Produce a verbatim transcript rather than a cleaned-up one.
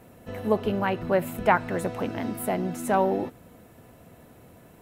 looking like with doctor's appointments. And so